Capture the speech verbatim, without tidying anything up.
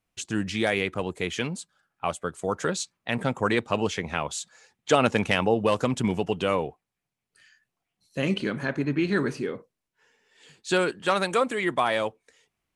through G I A Publications, Augsburg Fortress, and Concordia Publishing House. Jonathan Campbell, welcome to Movable Do. Thank you. I'm happy to be here with you. So, Jonathan, going through your bio,